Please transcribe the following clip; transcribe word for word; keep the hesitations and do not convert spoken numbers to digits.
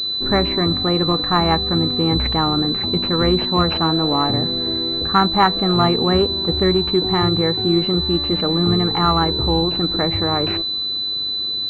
Pressure inflatable kayak from Advanced Elements. It's a racehorse on the water. Compact and lightweight, the thirty-two pound Air Fusion features aluminum alloy poles and pressurized